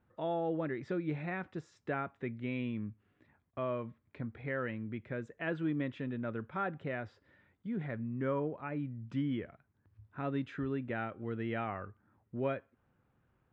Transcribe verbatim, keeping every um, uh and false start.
all wondering. So you have to stop the game of comparing, because as we mentioned in other podcasts, you have no idea how they truly got where they are, what